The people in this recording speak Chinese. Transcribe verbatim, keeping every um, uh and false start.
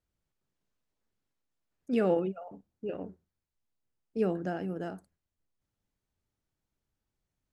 有有有有的有的。